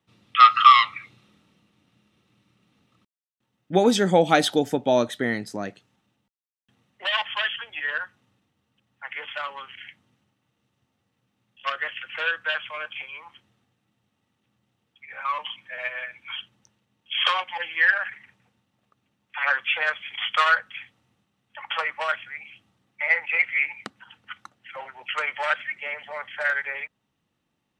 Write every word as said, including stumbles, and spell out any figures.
dot com. What was your whole high school football experience like? Well, freshman year, I guess I was, well, I guess the third best on the team, you know, and sophomore year, I had a chance to start and play varsity and J V, so we would play varsity games on Saturday.